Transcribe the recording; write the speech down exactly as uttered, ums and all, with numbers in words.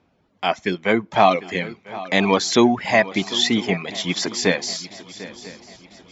I feel very proud of him and was so happy to see him achieve success.